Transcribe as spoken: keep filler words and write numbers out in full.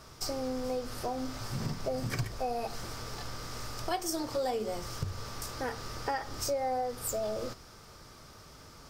Nee, van... Uh, uh, Wat is hem geleden? Uh, uh, uh,